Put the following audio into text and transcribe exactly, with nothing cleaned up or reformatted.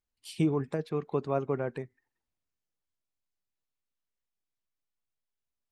कि उल्टा चोर कोतवाल को डांटे।